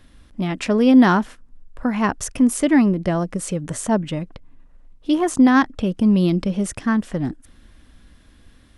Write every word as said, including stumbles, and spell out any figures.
Naturally enough, perhaps considering the delicacy of the subject, he has not taken me into his confidence.